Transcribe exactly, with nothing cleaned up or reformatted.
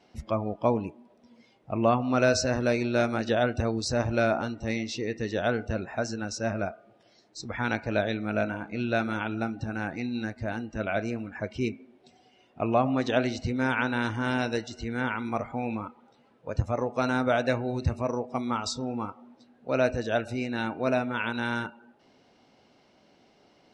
يفقهوا قولي. اللهم لا سهل إلا ما جعلته سهلا أنت إن شئت جعلت الحزن سهلا سبحانك لا علم لنا إلا ما علمتنا إنك أنت العليم الحكيم. اللهم اجعل اجتماعنا هذا اجتماعا مرحوما وتفرقنا بعده تفرقا معصوما ولا تجعل فينا ولا معنا